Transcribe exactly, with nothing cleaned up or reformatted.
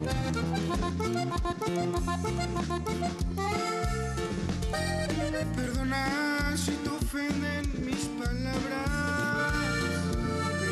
Perdona si te ofenden mis palabras,